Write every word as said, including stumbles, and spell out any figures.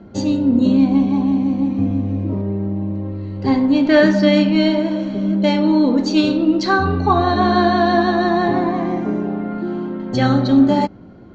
新年，贪念的岁月被无情偿还，骄纵的